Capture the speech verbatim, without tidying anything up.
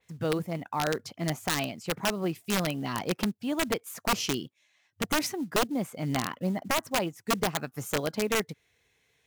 both an art and a science. You're probably feeling that. It can feel a bit squishy, but there's some goodness in that. I mean, that's why it's good to have a facilitator to